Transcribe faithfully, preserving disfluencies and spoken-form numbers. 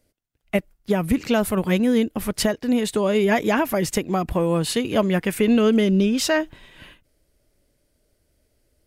at jeg er vildt glad for, at du ringede ind og fortalte den her historie. Jeg, jeg har faktisk tænkt mig at prøve at se, om jeg kan finde noget med Nesa.